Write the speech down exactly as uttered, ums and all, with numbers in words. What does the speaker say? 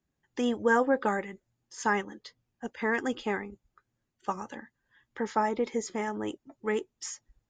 The well-regarded, silent, apparently caring father provided his family rapes